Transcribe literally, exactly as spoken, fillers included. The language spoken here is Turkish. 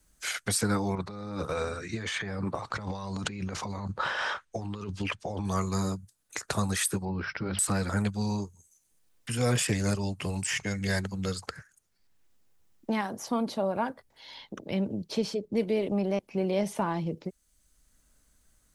Mesela orada e, yaşayan akrabalarıyla falan onları bulup onlarla tanıştı, buluştu vesaire. Hani bu güzel şeyler olduğunu düşünüyorum yani bunların. Yani sonuç olarak em, çeşitli bir milletliliğe sahip.